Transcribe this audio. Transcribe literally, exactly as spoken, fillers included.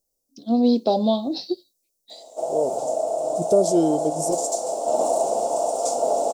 Ah oui, pas moi, hein. Oh. Pourtant, je me disais,